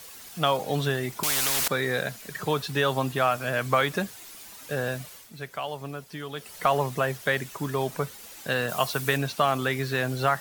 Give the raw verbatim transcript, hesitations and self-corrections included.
Nou, onze koeien lopen uh, het grootste deel van het jaar uh, buiten. Uh, ze kalven natuurlijk. Kalven blijven bij de koe lopen. Uh, als ze binnen staan liggen ze in zacht